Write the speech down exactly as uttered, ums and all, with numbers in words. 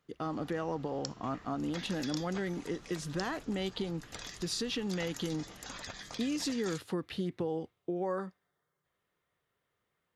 um, available on, on the internet. And I'm wondering, is that making decision-making easier for people or